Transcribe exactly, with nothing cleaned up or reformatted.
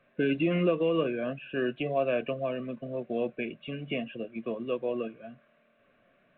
北京乐高乐园是计划在中华人民共和国北京建设的一座乐高乐园。